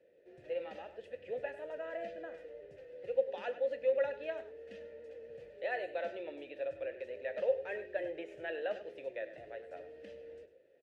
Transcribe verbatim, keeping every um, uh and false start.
तेरे माँ बाप तुझ पे क्यों पैसा लगा रहे हैं इतना? तेरे को पाल पोस क्यों बड़ा किया? यार एक बार अपनी मम्मी की तरफ पलट के देख लिया करो। अनकंडीशनल लव उसी को कहते हैं भाई साहब।